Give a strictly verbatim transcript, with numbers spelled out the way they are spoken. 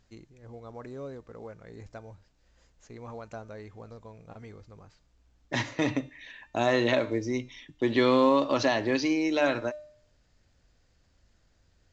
y es un amor y odio, pero bueno, ahí estamos, seguimos aguantando ahí, jugando con amigos nomás. Ah, ya, pues sí. Pues yo, o sea, yo sí, la verdad,